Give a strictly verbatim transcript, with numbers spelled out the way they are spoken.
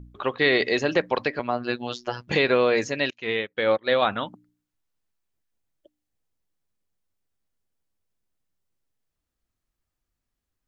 Creo que es el deporte que más le gusta, pero es en el que peor le va, ¿no?